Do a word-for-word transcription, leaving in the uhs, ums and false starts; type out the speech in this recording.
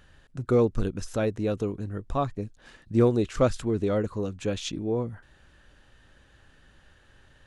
The girl put it beside the other in her pocket, the only trustworthy article of dress she wore.